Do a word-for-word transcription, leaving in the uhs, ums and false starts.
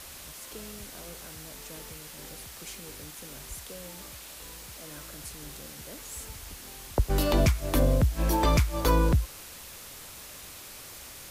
my skin. I'm not dragging it, I'm just pushing it into my skin, and I'll continue doing this.